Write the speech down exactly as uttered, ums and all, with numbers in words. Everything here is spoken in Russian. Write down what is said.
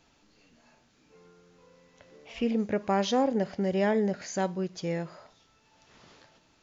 фильм про пожарных на реальных событиях